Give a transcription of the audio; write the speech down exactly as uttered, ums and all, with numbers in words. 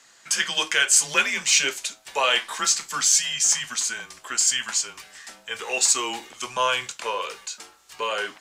take a look at Selenium Shift by Christopher C. Severson, Chris Severson, and also The Mind Pod by